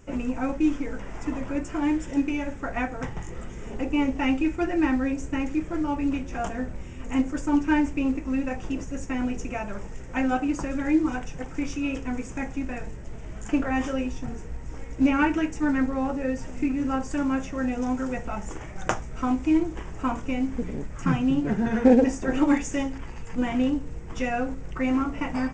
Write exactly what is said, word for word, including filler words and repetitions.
Me, I will be here to the good times and be it forever. Again, thank you for the memories. Thank you for loving each other and for sometimes being the glue that keeps this family together. I love you so very much, appreciate and respect you both. Congratulations. Now I'd like to remember all those who you love so much who are no longer with us. Pumpkin, Pumpkin, Tiny, Mister Larson, Lenny, Joe, Grandma Petner,